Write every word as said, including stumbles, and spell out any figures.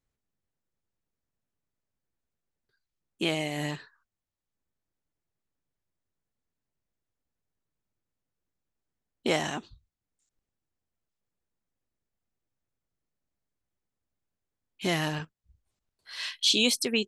Yeah. Yeah. Yeah. She used to be